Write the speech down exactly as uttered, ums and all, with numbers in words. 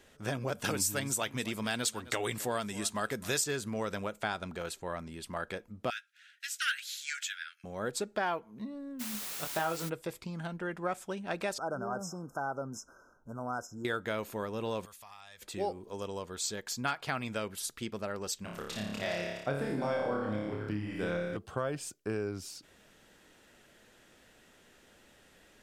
than what those mm-hmm. things like Medieval Madness were going for on the used market. This is more than what Fathom goes for on the used market, but it's not a huge amount more. It's about mm, one thousand to fifteen hundred roughly, I guess. I don't know. I've seen Fathoms in the last year go for a little over five to well, a little over six, not counting those people that are listed over ten K. I think my argument would be that the price is